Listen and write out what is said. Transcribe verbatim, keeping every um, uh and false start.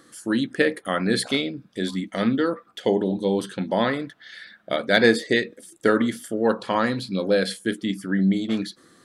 free pick on this game is the under total goals combined. Uh, that has hit thirty-four times in the last fifty-three meetings